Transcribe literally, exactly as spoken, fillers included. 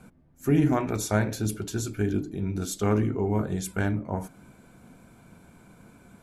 three hundred scientists participated in the study over a span of